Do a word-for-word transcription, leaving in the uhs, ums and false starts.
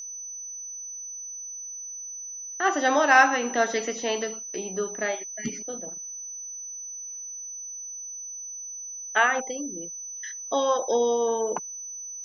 Ah, você já morava, então achei que você tinha ido, ido pra aí pra estudar. Ah, entendi. Ô, ô,